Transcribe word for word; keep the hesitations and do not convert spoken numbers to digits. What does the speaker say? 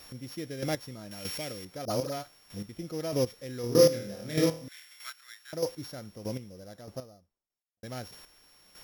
veintisiete de máxima en Alfaro y Calahorra, veinticinco grados en Logroño y Arnedo, veinticuatro en Haro y Santo Domingo de la Calzada. Además,